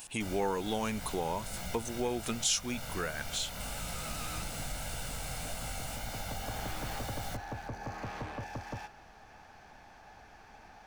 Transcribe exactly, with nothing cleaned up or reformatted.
He wore a loincloth of woven sweetgrass.